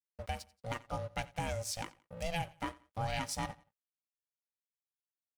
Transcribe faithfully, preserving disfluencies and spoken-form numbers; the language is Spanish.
La competencia directa puede ser